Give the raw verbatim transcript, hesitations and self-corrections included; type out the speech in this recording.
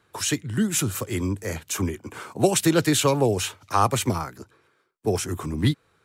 kunne se lyset for enden af tunnelen. Og hvor stiller det så vores arbejdsmarked, vores økonomi,